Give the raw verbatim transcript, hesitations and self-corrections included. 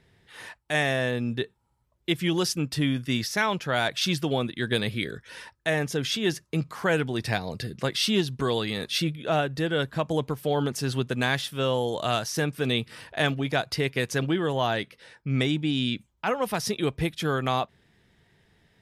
And if you listen to the soundtrack, she's the one that you're going to hear. And so she is incredibly talented. Like, she is brilliant. She uh, did a couple of performances with the Nashville uh, Symphony, and we got tickets, and we were like, maybe, I don't know if I sent you a picture or not.